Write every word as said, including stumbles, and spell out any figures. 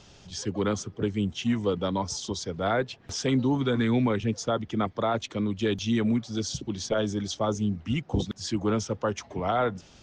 de segurança preventiva da nossa sociedade. Sem dúvida nenhuma, a gente sabe que na prática, no dia a dia, muitos desses policiais eles fazem bicos de segurança particular.